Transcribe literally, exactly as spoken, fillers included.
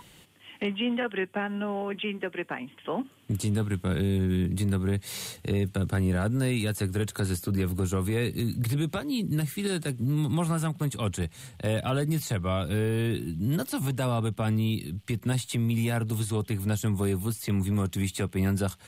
Dzień dobry panu, dzień dobry państwu. Dzień dobry, pa, dzień dobry pa, pani radnej, Jacek Dreczka ze studia w Gorzowie. Gdyby pani na chwilę, tak można zamknąć oczy, ale nie trzeba. Na co wydałaby pani piętnaście miliardów złotych w naszym województwie? Mówimy oczywiście o pieniądzach